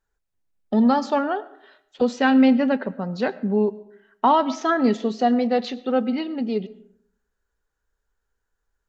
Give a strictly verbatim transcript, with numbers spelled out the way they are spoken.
Ondan sonra sosyal medya da kapanacak. Bu, aa bir saniye, sosyal medya açık durabilir mi diye